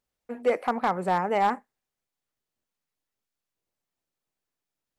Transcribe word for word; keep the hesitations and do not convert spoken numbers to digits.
Tiện tham khảo giá đấy á?